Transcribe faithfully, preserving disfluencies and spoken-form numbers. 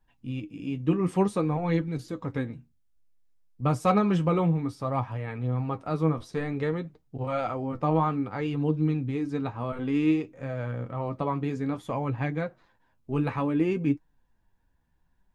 ي- يدوله الفرصة ان هو يبني الثقة تاني. بس انا مش بلومهم الصراحة، يعني هم اتأذوا نفسيا جامد و- وطبعا اي مدمن بيأذي اللي حواليه، آه، هو طبعا بيأذي نفسه اول حاجة، واللي حواليه